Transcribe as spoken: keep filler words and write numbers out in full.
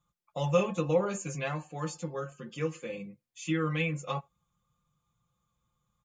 Although Dolores is now forced to work for Gylfaine, she remains up.